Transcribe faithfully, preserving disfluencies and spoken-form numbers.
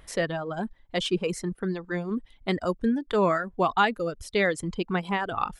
said Ella, as she hastened from the room, and opened the door while I go upstairs and take my hat off.